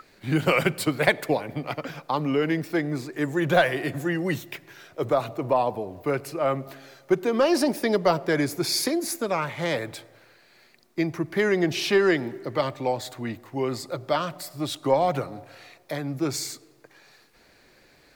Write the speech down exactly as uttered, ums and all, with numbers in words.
You know, to that one, I'm learning things every day, every week about the Bible. But um, but the amazing thing about that is the sense that I had in preparing and sharing about last week was about this garden and this